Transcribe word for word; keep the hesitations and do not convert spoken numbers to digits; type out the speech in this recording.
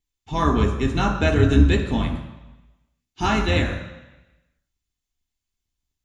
Harwood is not better than Bitcoin. Hi there.